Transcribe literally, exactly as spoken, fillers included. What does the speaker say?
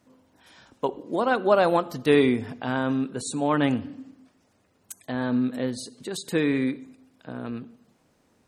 But what I what I want to do um, this morning um, is just to um,